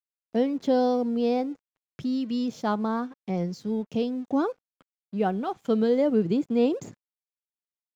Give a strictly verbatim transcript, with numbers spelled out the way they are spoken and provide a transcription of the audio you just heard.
Ng Ser Miang, P V Sharma and Choo Keng Kwang. You are not familiar with these names?